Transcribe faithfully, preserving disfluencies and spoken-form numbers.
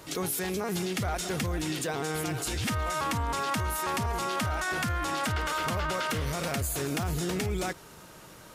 तुझसे नहीं बात होई जान, अब तोहरा से नहीं मुलाकात।